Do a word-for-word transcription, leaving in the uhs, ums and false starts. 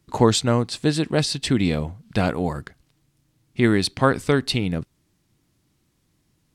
Course notes, visit restitutio dot org. Here is part thirteen of